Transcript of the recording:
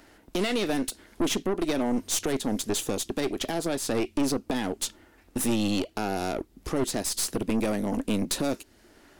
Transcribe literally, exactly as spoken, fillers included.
In any event, we should probably get on straight on to this first debate, which, as I say, is about the uh, protests that have been going on in Turkey.